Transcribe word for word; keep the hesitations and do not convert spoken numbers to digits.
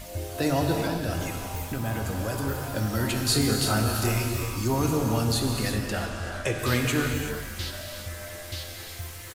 They all depend on you. No matter the weather, emergency, or time of day, you're the ones who get it done. At Grainger,